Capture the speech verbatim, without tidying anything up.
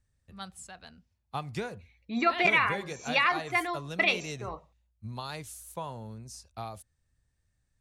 Month seven. I'm good. Gli operai good, si alzano presto. My phones uh